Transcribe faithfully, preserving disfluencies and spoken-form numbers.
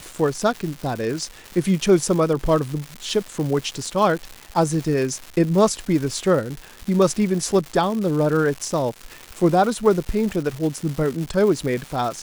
for a second, that is, if you chose some other part of the ship from which to start. As it is, it must be the stern. You must even slip down the rudder itself, for that is where the painter that holds the boat in tow is made fast.